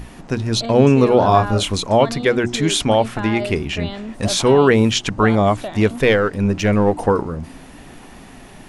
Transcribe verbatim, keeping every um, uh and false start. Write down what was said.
that his Into, own little office was altogether too small for the occasion, and so arranged to bring off the affair in the general courtroom.